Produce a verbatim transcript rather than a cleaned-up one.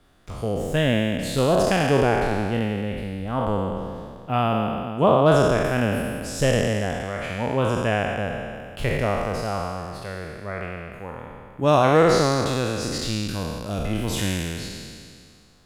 Cool. Thing. So let's kind of go back to the beginning of making the album. Um, what was it that kind of set it in that direction? What was it that, that kicked off this album and started writing and recording? Well, I wrote a song in twenty sixteen called uh, Beautiful Strangers.